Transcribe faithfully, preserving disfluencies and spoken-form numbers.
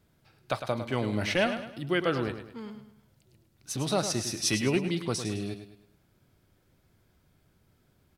Tartampion ou machin, il pouvait pas jouer. Mm. C'est pour ça, c'est, c'est, c'est du rugby, quoi. C'est...